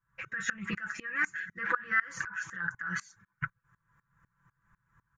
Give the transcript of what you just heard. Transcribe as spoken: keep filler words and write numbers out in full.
personificaciones de cualidades abstractas.